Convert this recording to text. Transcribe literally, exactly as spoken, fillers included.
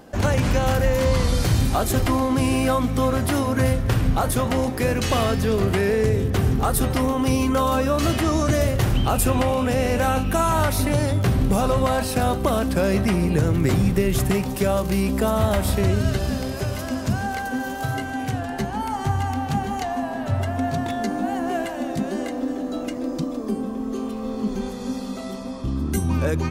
আছো তুমি অন্তর জুড়ে, আছো বুকের পাজরে, আছো তুমি নয়ন জুড়ে, আছো মনের আকাশে। ভালোবাসা পাঠাই দিলাম এই দেশ থেকে বিকাশে।